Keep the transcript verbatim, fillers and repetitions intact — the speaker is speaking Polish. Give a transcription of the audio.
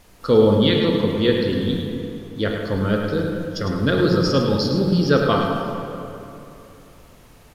Koło niego kobiety i, jak komety, ciągnęły za sobą smugi zapachów.